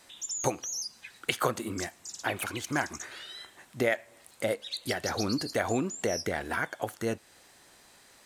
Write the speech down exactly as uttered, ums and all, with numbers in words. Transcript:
Punkt. Ich konnte ihn mir einfach nicht merken. Der, äh, ja, der Hund, der Hund, der, der lag auf der